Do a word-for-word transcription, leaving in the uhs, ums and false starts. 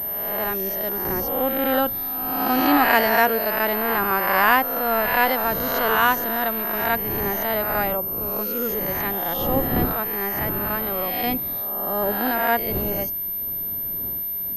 Scopurilor, continuă calendarul pe care noi l-am agreat, care va duce la semnarea unui contract de finanțare cu Consiliul Județean Brașov pentru a finanța din bani europeni o bună parte din investiții.